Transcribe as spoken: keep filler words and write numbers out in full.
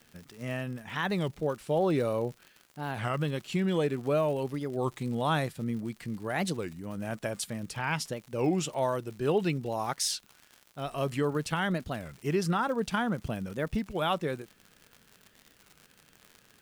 And having a portfolio, uh, having accumulated well over your working life, I mean, we congratulate you on that. That's fantastic. Those are the building blocks uh, of your retirement plan. It is not a retirement plan, though. There are people out there that